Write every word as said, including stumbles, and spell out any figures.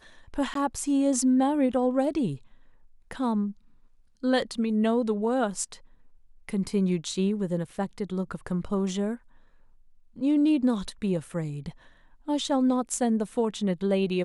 Perhaps he is married already. Come, let me know the worst," continued she with an affected look of composure. "You need not be afraid. I shall not send the fortunate lady